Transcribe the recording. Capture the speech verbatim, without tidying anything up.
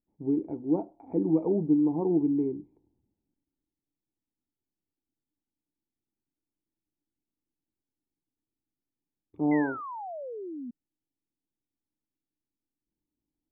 والاجواء حلوه قوي بالنهار وبالليل. اه